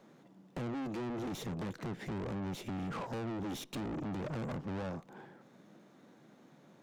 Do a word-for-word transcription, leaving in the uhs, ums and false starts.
Every game is a battlefield on which he honed his skill in the art of war.